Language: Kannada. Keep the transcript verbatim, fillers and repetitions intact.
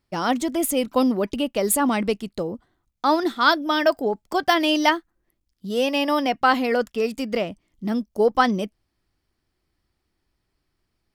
ಯಾರ್ಜೊತೆ ಸೇರ್ಕೊಂಡ್ ಒಟ್ಗೆ ಕೆಲ್ಸ ಮಾಡ್ಬೇಕಿತ್ತೋ ಅವ್ನ್ ಹಾಗ್ ಮಾಡೋಕ್ ಒಪ್ಕೊತಾನೇ ಇಲ್ಲ, ಏನೇನೋ ನೆಪ ಹೇಳೋದ್ ಕೇಳ್ತಿದ್ರೆ ನಂಗ್ ಕೋಪ ನೆತ್ತಿಗೇರ್ತಿದೆ.